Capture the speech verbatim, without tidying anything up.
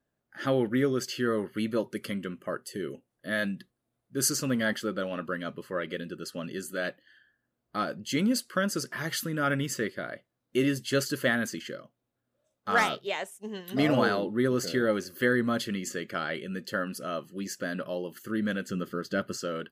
how a realist hero rebuilt the kingdom part two. And this is something actually that I want to bring up before I get into this one, is that uh, Genius Prince is actually not an isekai. It is just a fantasy show. Uh, right, yes. Mm-hmm. Meanwhile, oh, Realist okay. Hero is very much an isekai in the terms of we spend all of three minutes in the first episode